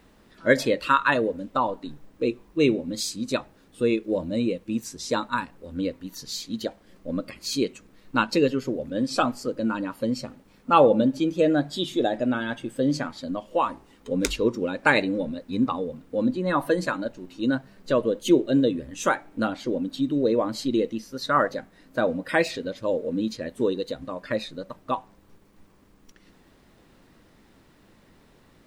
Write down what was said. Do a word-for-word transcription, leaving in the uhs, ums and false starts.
而且他爱我们到底，为为我们洗脚，所以我们也彼此相爱，我们也彼此洗脚，我们感谢主。那这个就是我们上次跟大家分享的。那我们今天呢，继续来跟大家去分享神的话语，我们求主来带领我们，引导我们。我们今天要分享的主题呢，叫做救恩的元帅，那是我们基督为王系列第四十二讲。在我们开始的时候，我们一起来做一个讲道开始的祷告。